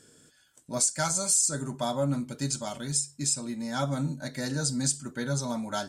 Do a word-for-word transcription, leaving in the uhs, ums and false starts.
Les cases s'agrupaven en petits barris i s'alineaven aquelles més properes a la muralla.